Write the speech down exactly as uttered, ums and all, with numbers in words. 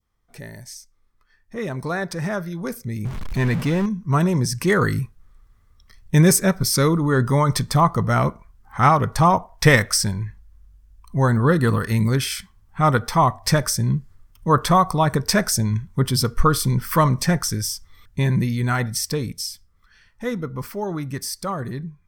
Cast. Hey, I'm glad to have you with me. And again, my name is Gary. In this episode, we're going to talk about how to talk Texan, or in regular English, how to talk Texan, or talk like a Texan, which is a person from Texas in the United States. Hey, but before we get started,